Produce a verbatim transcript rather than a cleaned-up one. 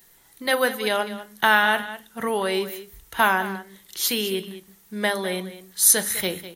Newyddion ar roedd pan llun melyn sychu.